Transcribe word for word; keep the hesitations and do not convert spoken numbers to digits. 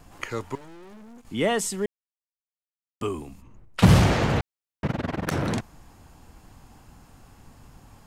Kaboom! Yes, re boom.